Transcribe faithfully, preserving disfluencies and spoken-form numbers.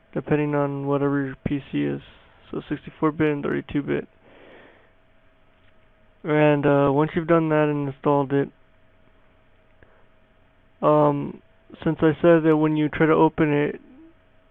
depending on whatever your P C is. So sixty-four bit and thirty-two bit. And uh, once you've done that and installed it, um, since I said that when you try to open it,